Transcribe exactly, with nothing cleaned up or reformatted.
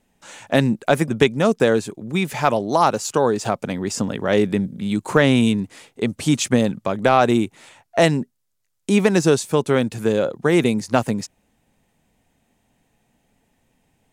And I think the big note there is we've had a lot of stories happening recently, right? In Ukraine, impeachment, Baghdadi. And even as those filter into the ratings, nothing's